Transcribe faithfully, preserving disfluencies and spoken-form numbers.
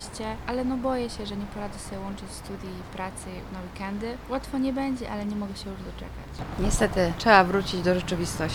ale no boję się, że nie poradzę sobie łączyć studii i pracy na weekendy. Łatwo nie będzie, ale nie mogę się już doczekać. Niestety, trzeba wrócić do rzeczywistości.